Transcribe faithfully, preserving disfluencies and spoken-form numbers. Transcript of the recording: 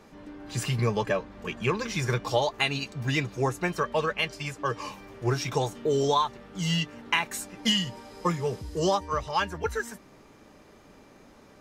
She's keeping a lookout. Wait, you don't think she's gonna call any reinforcements or other entities, or what if she calls Olaf E X E? Or you go Olaf or Hans, or what's her system?